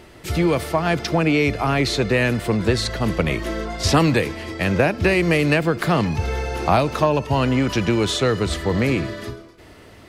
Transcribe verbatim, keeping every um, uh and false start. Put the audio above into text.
You a five twenty-eight i sedan from this company. Someday, and that day may never come, I'll call upon you to do a service for me.